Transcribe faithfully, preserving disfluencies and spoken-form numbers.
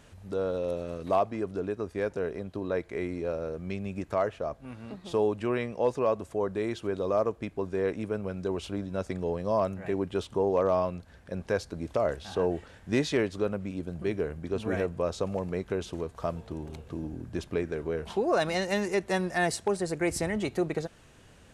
the lobby of the Little Theater into like a uh, mini guitar shop. Mm-hmm. Mm-hmm. So during all throughout the four days with a lot of people there, even when there was really nothing going on, right. they would just go around and test the guitars. Uh-huh. So this year it's going to be even bigger because right. we have uh, some more makers who have come to, to display their wares. Cool. I mean, and, and, it, and, and I suppose there's a great synergy too because